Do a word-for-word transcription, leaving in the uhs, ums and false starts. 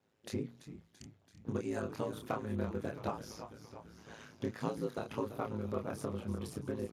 We are a close family member that does. Because of that close family member of ourselves with a disability,